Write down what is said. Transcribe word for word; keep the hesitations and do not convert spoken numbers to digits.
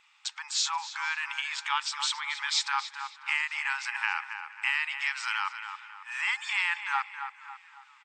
It's been so good, and he's got some swing and miss stuff Andy doesn't have. Andy gives it up. Then you end up